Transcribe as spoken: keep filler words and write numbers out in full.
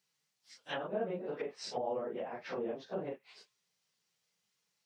And I'm going to make it a bit smaller. Yeah, actually, I'm just going to hit